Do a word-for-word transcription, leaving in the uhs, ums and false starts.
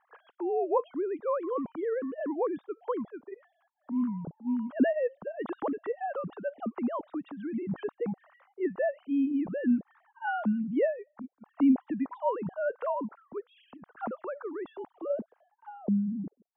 Oh, what's really going on here, and, and what is the point of this? Mm, mm, and I, I just wanted to add on to that something else which is really interesting, is that he even, um, yeah, seems to be calling her a dog, which is kind of like a racial slur. Um,